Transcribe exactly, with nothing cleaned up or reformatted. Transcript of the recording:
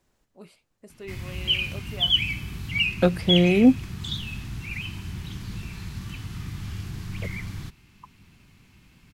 Uy, estoy re oxidada. Ok.